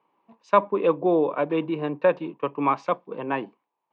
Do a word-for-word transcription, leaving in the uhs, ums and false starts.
sappo e go'o a ɓeydi hen tati tottuma sappo e naayi.